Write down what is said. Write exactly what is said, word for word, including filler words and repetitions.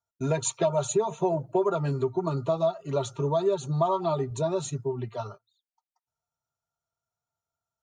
L'excavació fou pobrament documentada i les troballes mal analitzades i publicades.